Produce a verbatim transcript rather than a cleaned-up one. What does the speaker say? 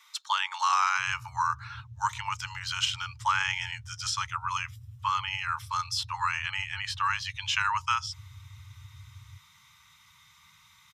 playing live or working with a musician and playing, and just like a really funny or fun story. Any any stories you can share with us?